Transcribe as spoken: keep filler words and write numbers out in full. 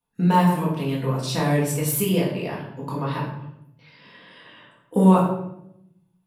Med förhoppningen då att Charity ska se det och komma hem. Och